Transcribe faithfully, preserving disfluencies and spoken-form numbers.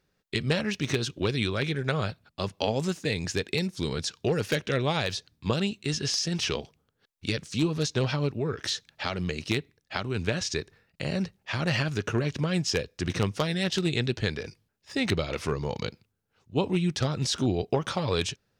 It matters because, whether you like it or not, of all the things that influence or affect our lives, money is essential. Yet few of us know how it works, how to make it, how to invest it, and how to have the correct mindset to become financially independent. Think about it for a moment. What were you taught in school or college